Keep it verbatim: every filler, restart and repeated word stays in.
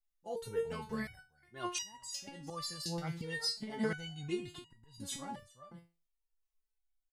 Ultimate no-brainer. Mail checks, invoices, documents, and everything you need to keep your business running.